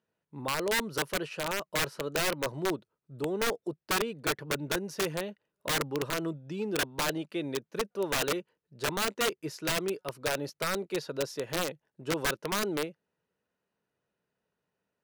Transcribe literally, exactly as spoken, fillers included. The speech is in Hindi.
मालोम ज़फ़र शाह और सरदार महमूद दोनों उत्तरी गठबंधन से हैं और बुरहानुद्दीन रब्बानी के नेतृत्व वाले जमात-ए-इस्लामी अफ़गानिस्तान के सदस्य हैं, जो वर्तमान में